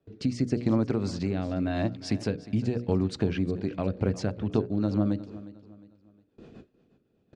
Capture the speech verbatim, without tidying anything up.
tisíce kilometrov vzdialené, síce ide o ľudské životy, ale predsa tuto u nás máme